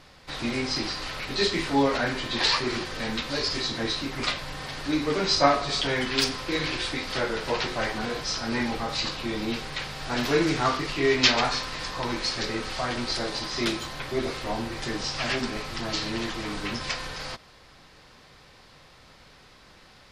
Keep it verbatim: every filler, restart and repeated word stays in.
fifteen eighties. But just before I introduce David, um, let's do some housekeeping. We, we're going to start just now. David will speak for about forty-five minutes, and then we'll have some Q and A. And when we have the Q and A, I'll ask colleagues to identify themselves and say where they're from, because I don't recognise anybody in the room.